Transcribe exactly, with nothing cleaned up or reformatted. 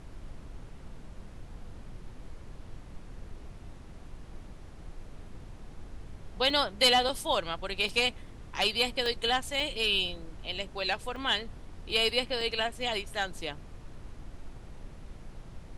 Bueno, de las dos formas, porque es que hay días que doy clase en, en la escuela formal y hay días que doy clase a distancia.